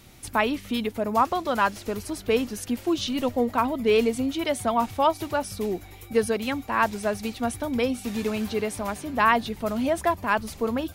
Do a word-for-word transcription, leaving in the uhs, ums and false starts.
Pai e filho foram abandonados pelos suspeitos que fugiram com o carro deles em direção à Foz do Iguaçu. Desorientados, as vítimas também seguiram em direção à cidade e foram resgatados por uma equipe.